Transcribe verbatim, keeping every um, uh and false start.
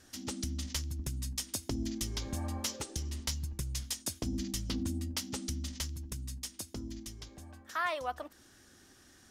Hi, welcome.